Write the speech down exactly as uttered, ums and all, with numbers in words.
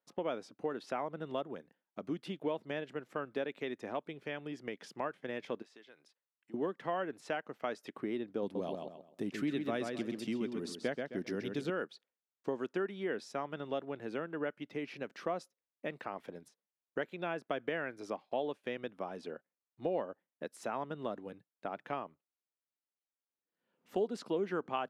Possible by the support of Salomon and Ludwin, a boutique wealth management firm dedicated to helping families make smart financial decisions. You worked hard and sacrificed to create and build wealth. They, they treat advice given to you with the respect your journey deserves. For over thirty years, Salomon and Ludwin has earned a reputation of trust and confidence, recognized by Barron's as a Hall of Fame advisor. More at salomon ludwin dot com. Full Disclosure Podcast